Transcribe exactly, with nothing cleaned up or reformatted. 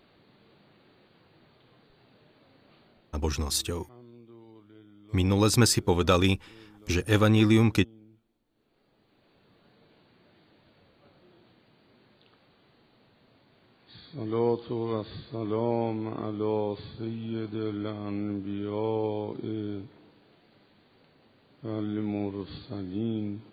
nábožnosťou. Minule sme si povedali, že evanjelium, keď الصلاة والسلام على سيد الأنبياء والمرسلين